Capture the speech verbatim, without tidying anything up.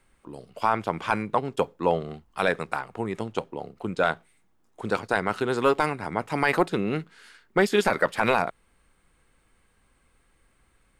ลงความสัมพันธ์ต้องจบลงอะไรต่างๆพวกนี้ต้องจบลงคุณจะคุณจะเข้าใจมากขึ้นแล้วจะเลิกตั้งคำถามว่าทำไมเขาถึงไม่ซื่อสัตย์กับฉันล่ะ